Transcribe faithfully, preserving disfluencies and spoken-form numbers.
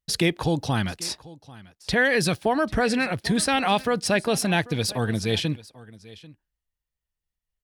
Escape Cold Climates. Tara is a former president of Tucson Off-Road Cyclists and Activists Organization.